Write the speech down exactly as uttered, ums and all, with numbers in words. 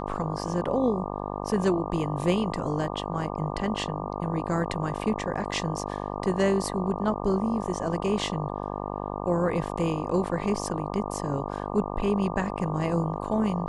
promises at all, since it would be in vain to allege my intention in regard to my future actions to those who would not believe this allegation, or if they over hastily did so, would pay me back in my own coin.